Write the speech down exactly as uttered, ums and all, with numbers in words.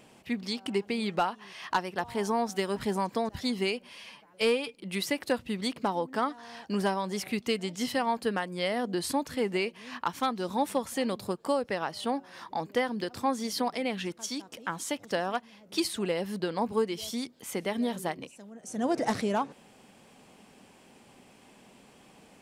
public des Pays-Bas, avec la présence des représentants privés et du secteur public marocain. Nous avons discuté des différentes manières de s'entraider afin de renforcer notre coopération en termes de transition énergétique, un secteur qui soulève de nombreux défis ces dernières années.